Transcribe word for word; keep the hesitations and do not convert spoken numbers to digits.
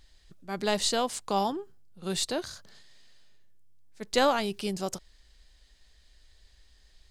Maar blijf zelf kalm, rustig. Vertel aan je kind wat er